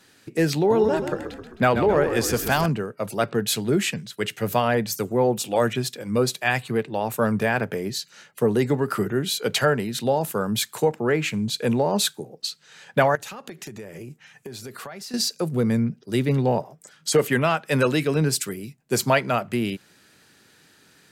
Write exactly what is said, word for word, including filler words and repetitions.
is Laura Leopard. Now, Laura is the founder of Leopard Solutions, which provides the world's largest and most accurate law firm database for legal recruiters, attorneys, law firms, corporations, and law schools. Now, our topic today is the crisis of women leaving law. So if you're not in the legal industry, this might not be